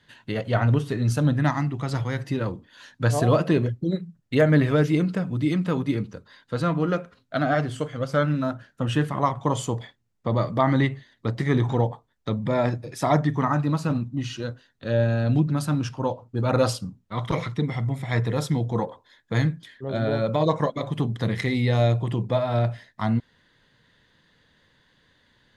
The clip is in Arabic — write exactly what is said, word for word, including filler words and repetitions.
يعني بص، الانسان مننا عنده كذا هوايه كتير قوي، بس اه. الوقت بيكون يعمل الهوايه دي امتى ودي امتى ودي امتى. فزي ما بقول لك، انا قاعد الصبح مثلا فمش هينفع العب كوره الصبح، فبعمل ايه؟ بتجه للقراءه. طب بقى ساعات بيكون عندي مثلا مش آه مود، مثلا مش قراءه، بيبقى الرسم. اكتر حاجتين بحبهم في حياتي الرسم والقراءه، فاهم؟ آه مظبوط. بقعد اقرا بقى كتب تاريخيه، كتب بقى عن